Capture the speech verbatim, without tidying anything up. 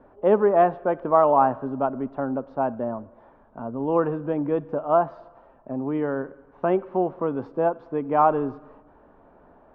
Every aspect of our life is about to be turned upside down. Uh, the Lord has been good to us, and we are thankful for the steps that God has